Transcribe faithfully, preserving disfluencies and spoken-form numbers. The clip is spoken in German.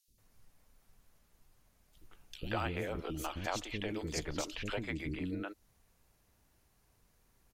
Daher wird nach Fertigstellung der Gesamtstrecke ggf.